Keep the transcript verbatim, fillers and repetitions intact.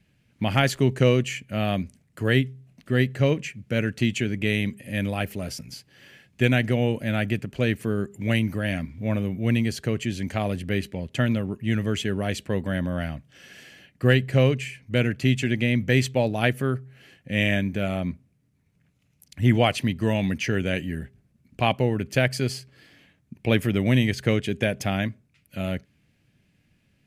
My high school coach, um, great, great coach, better teacher of the game and life lessons. Then I go and I get to play for Wayne Graham, one of the winningest coaches in college baseball, turn the University of Rice program around. Great coach, better teacher of the game, baseball lifer, and um, he watched me grow and mature that year. Pop over to Texas, play for the winningest coach at that time, uh,